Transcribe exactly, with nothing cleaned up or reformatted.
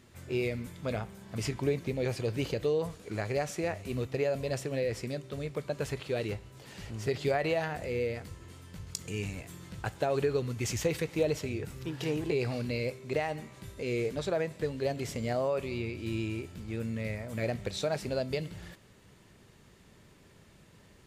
Eh, bueno, a mi círculo íntimo ya se los dije a todos, las gracias, y me gustaría también hacer un agradecimiento muy importante a Sergio Arias. Mm. Sergio Arias eh, eh, ha estado creo como en dieciséis festivales seguidos. Increíble. Es un eh, gran, eh, no solamente un gran diseñador y, y, y un, eh, una gran persona, sino también